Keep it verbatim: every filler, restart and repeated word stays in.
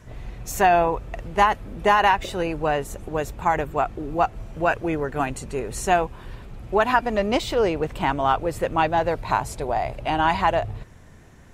So that that actually was was part of what what what we were going to do. So what happened initially with Camelot was that my mother passed away, and I had a